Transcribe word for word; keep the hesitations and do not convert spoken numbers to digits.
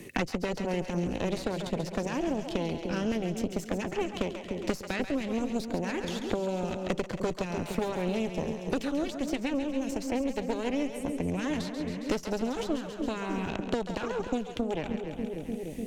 а тебе твои там ресерчеры сказали окей, а аналитики сказали окей. То есть поэтому я не могу сказать, что это какой-то флор-лейбл, потому что тебе нужно со всеми договориться, понимаешь? То есть, возможно, по топ-даун культуре